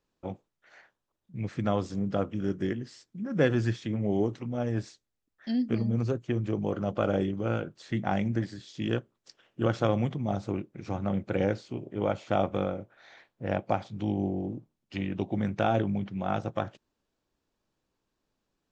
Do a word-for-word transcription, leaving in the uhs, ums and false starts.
no finalzinho da vida deles. Ainda deve existir um ou outro, mas pelo Uhum. menos aqui onde eu moro, na Paraíba, ti- ainda existia. Eu achava muito massa o jornal impresso, eu achava é, a parte do, de documentário muito massa, a parte